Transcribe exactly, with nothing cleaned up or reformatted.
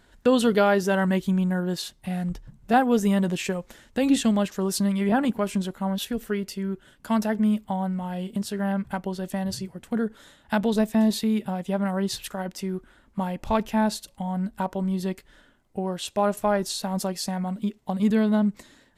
those are guys that are making me nervous, and that was the end of the show. Thank you so much for listening. If you have any questions or comments, feel free to contact me on my Instagram, at Bullseye Fantasy, or Twitter, at Bullseye Fantasy. Uh, if you haven't already subscribed to my podcast on Apple Music or Spotify, it sounds like Sam on, e- on either of them.